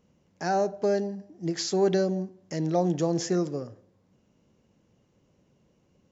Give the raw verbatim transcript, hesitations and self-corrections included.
Alpen Nixoderm and Long John Silver